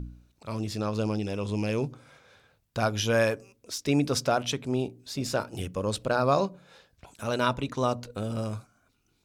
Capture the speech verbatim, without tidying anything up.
a oni si navzájom ani nerozumejú. Takže s týmito starčekmi si sa neporozprával, ale napríklad uh,